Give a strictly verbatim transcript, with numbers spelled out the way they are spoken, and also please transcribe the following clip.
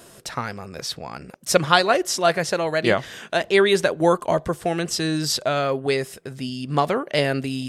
time on this one. Some highlights, like I said already. Yeah. Uh, areas that work are performances uh, with the mother and the